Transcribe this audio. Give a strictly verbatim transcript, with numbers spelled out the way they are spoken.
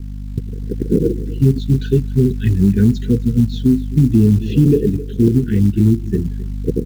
Hierzu trägt man einen Ganzkörperanzug, in den viele Elektroden eingelegt sind.